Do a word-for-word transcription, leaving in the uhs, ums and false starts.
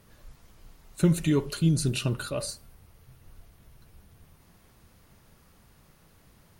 Fünf Dioptrien sind schon krass.